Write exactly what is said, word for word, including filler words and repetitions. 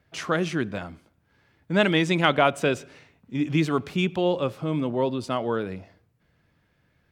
treasured them. Isn't that amazing how God says, these were people of whom the world was not worthy?